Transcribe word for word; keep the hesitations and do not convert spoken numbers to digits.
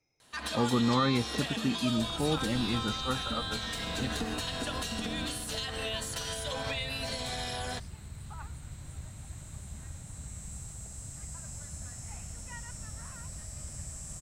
although nori is typically eaten cold and is a source of acidity.